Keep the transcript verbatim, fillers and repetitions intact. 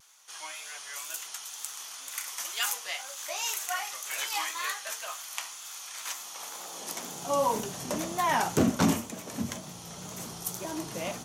Point right here on this one. Y'all move back. Big right here, Mom. Let's go. Oh, no. Y'all move back.